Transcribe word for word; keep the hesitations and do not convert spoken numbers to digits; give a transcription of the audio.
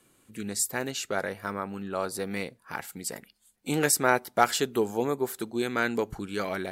دونستنش برای هممون لازمه حرف میزنیم. این قسمت بخش دوم گفتگوی من با پوریا آلوی